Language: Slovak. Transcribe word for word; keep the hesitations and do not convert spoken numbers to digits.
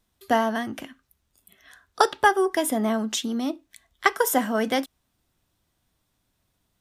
Spávanka. Od pavúka sa naučíme, ako sa hojdať